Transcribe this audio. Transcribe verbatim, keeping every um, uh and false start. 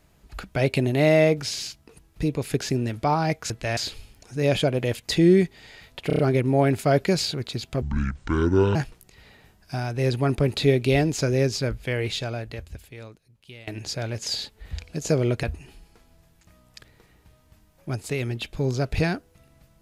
bacon and eggs, people fixing their bikes. That's there. I shot at f two to try and get more in focus, which is probably better. Uh, there's one point two again, so there's a very shallow depth of field again. So let's let's have a look at once the image pulls up here.